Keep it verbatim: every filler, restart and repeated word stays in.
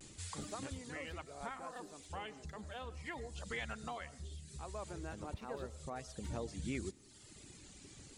Me, the power of Christ compels you to be an annoyance. I love him that much. The power of Christ compels you.